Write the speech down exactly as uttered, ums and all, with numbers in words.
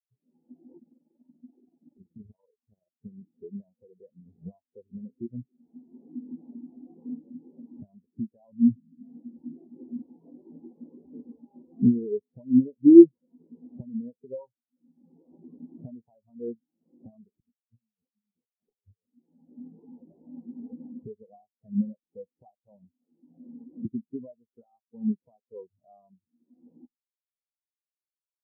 See how it uh, can sit down quite a bit in the last thirty minutes even. Down to two thousand. Here is twenty minute view. twenty minutes ago. twenty-five hundred. Down to here's the last ten minutes, so it's plateauing. You can see by this graph when we plateaued. Um,